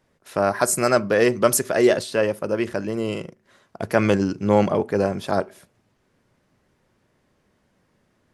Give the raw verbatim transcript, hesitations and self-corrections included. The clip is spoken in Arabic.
فحاسس ان انا بقى ايه بمسك في اي قشاية، فده بيخليني اكمل نوم او كده، مش عارف.